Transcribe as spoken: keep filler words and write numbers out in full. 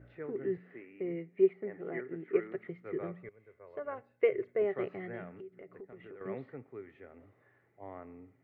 virksomheder i efterkrigstiden, så var fællesbagerierne et af konklusionens